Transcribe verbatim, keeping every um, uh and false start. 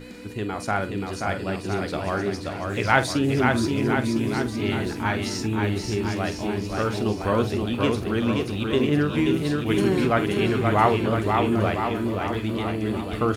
with him outside of him outside like him as an artist. Because I've seen him, I've seen, I've seen, I've seen, and I've seen his like own personal growth, and he gets really deep in interviews, which would be like the interview I would love to do, like really getting really personal.